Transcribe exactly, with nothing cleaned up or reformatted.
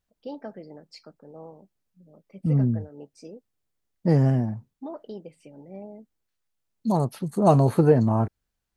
銀閣寺の近くの哲学の道ええ。もいいですよね。まあ、つあの、風情のある